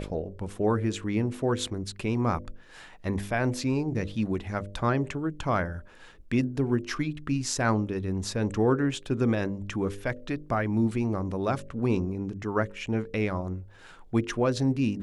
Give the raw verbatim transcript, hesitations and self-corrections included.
hole before his reinforcements came up, and fancying that he would have time to retire, bid the retreat be sounded and sent orders to the men to effect it by moving on the left wing in the direction of Eion, which was indeed